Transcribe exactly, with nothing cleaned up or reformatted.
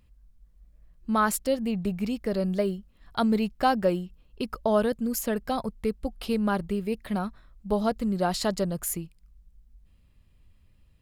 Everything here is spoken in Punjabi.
ਮਾਸਟਰ ਦੀ ਡਿਗਰੀ ਕਰਨ ਲਈ ਅਮਰੀਕਾ ਗਈ ਇੱਕ ਔਰਤ ਨੂੰ ਸੜਕਾਂ ਉੱਤੇ ਭੁੱਖੇ ਮਰਦੇ ਵੇਖਣਾ ਬਹੁਤ ਨਿਰਾਸ਼ਾਜਨਕ ਸੀ।